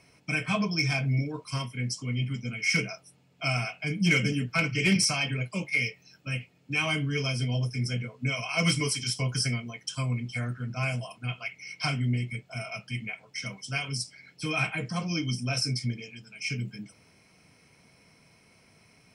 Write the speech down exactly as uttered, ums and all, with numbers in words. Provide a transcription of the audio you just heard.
but I probably had more confidence going into it than I should have. Uh, and, you know, then you kind of get inside, you're like, okay, like, now I'm realizing all the things I don't know. I was mostly just focusing on, like, tone and character and dialogue, not, like, how do you make a, a big network show. So that was, so I, I probably was less intimidated than I should have been